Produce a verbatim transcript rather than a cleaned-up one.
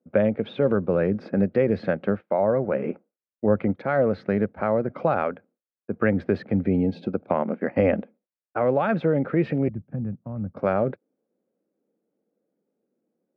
a bank of server blades in a data center far away, working tirelessly to power the cloud that brings this convenience to the palm of your hand. Our lives are increasingly dependent on the cloud.